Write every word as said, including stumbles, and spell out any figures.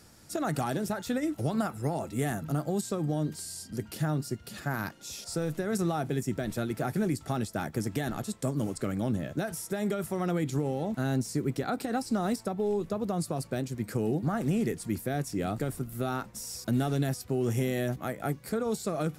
It's a nice guidance, actually. I want that rod, yeah. And I also want the counter catch. So if there is a liability bench, I can at least punish that. Because again, I just don't know what's going on here. Let's then go for a runaway draw and see what we get. Okay, that's nice. Double double Dunsparce bench would be cool. Might need it, to be fair to you. Go for that. Another nest ball here. I, I could also open